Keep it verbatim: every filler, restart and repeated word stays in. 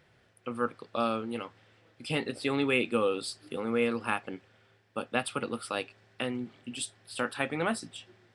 a vertical, uh, you know, you can't, it's the only way it goes, the only way it'll happen, but that's what it looks like, and you just start typing the message.